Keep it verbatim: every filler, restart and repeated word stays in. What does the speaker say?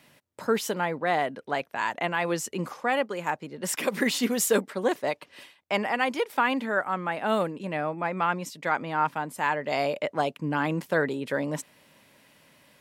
person I read like that. And I was incredibly happy to discover she was so prolific. And and I did find her on my own. You know, my mom used to drop me off on Saturday at like nine thirty during this.